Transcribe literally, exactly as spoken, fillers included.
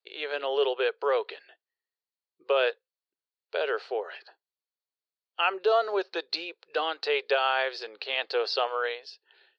even a little bit broken, but better for it. I'm done with the deep Dante dives and Canto summaries.